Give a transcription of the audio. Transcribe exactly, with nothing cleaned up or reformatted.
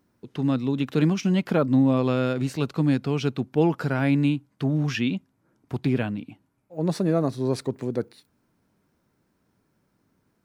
tu mať ľudí, ktorí možno nekradnú, ale výsledkom je to, že tu pol krajiny túži po tyranii. Ono sa nedá na to zase odpovedať